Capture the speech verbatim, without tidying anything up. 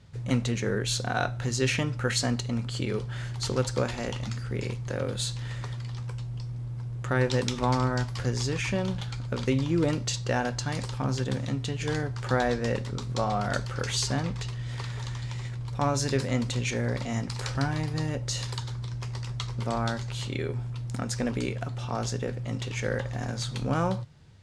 integers, uh, position, percent, and Q. So let's go ahead and create those. Private var position of the uint data type, positive integer, private var percent, positive integer, and private var Q. That's going to be a positive integer as well.